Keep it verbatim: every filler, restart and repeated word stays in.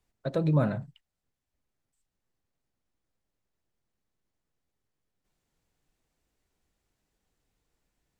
atau gimana?